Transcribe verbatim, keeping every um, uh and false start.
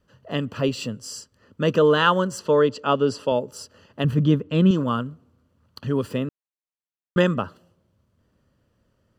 and patience. Make allowance for each other's faults and forgive anyone who offends. Remember,